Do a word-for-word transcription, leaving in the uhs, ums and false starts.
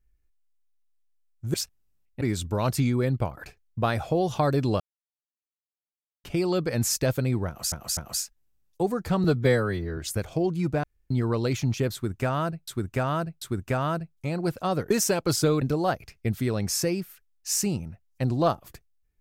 This is brought to you in part by Wholehearted Love. Caleb and Stephanie Rouse. Overcome the barriers that hold you back in your relationships with God, with God, with God, and with others. This episode and delight in feeling safe, seen, and loved.